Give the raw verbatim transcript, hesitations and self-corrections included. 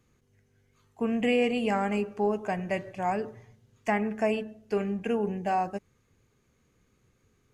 குன்றேறி யானைபோர் கண்டற்றால் தன்கைத் தொன்று உண்டாகச்